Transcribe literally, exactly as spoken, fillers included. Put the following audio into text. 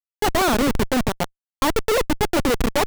அதுக்குள்ள